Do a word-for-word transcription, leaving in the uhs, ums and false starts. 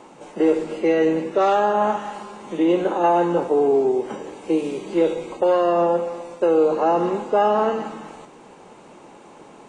được khen ca liên an hồ thì triệt khoa từ hàm can